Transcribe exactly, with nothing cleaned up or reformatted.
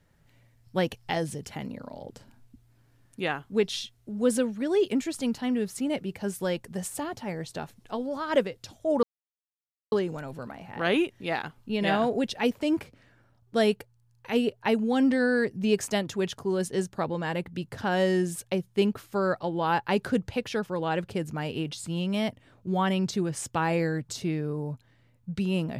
like as a ten-year-old. Yeah. Which was a really interesting time to have seen it because like the satire stuff, a lot of it totally went over my head. Right? Yeah. You know, yeah. Which I think like I I wonder the extent to which Clueless is problematic because I think for a lot, I could picture for a lot of kids my age seeing it, wanting to aspire to being a